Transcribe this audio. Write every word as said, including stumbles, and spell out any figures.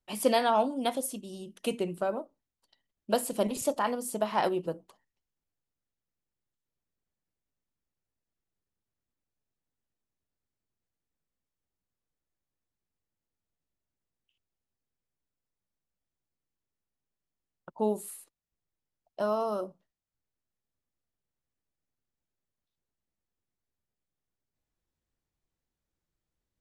بحس ان انا اعوم نفسي بيتكتم، فاهمه؟ بس فنفسي اتعلم السباحه قوي بجد. خوف. اه.